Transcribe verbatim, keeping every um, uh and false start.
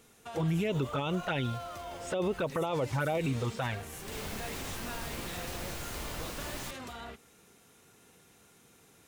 उन्हीअ दुकान ताईं सभु कपिड़ा वठाराए ॾींदोसांइ।